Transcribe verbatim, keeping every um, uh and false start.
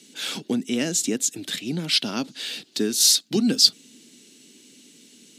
Und er ist jetzt im Trainerstab des Bundes.